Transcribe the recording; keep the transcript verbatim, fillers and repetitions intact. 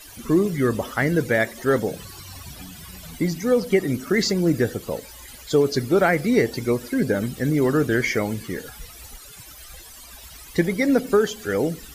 Prove your behind-the-back dribble. These drills get increasingly difficult, so it's a good idea to go through them in the order they're shown here. To begin the first drill,